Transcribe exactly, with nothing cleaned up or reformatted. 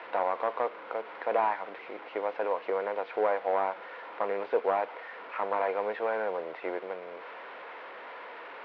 แต่ว่าก็ก็ก็ก็ได้ครับคิดว่าสะดวกคิดว่าน่าจะช่วยเพราะว่าตอนนี้รู้สึกว่าทำอะไรก็ไม่ช่วยเลยเหมือนชีวิตมัน